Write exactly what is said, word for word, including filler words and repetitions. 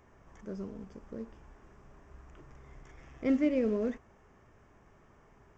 Doesn't want to click. In video mode,